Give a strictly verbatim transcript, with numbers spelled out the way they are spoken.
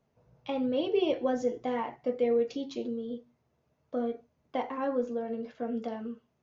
And maybe it wasn't that that they were teaching me, but that I was learning from them.